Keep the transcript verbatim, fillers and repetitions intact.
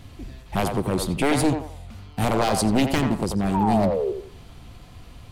Hasbrook Heights, New Jersey. I had a lousy weekend because my New England